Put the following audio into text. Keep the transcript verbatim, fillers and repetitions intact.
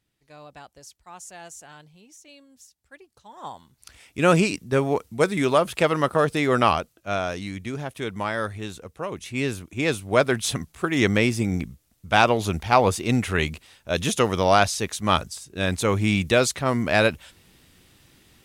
go about this process, and he seems pretty calm. You know, he the whether you love Kevin McCarthy or not, uh, you do have to admire his approach. He is he has weathered some pretty amazing battles and palace intrigue uh, just over the last six months, and so he does come at it.